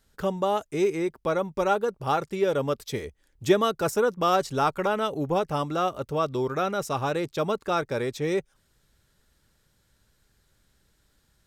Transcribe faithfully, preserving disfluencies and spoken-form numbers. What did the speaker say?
હાથખંબા એ એક પરંપરાગત ભારતીય રમત છે જેમાં કસરતબાજ લાકડાના ઊભા થાંભલા અથવા દોરડાના સહારે ચમત્કાર કરે છે.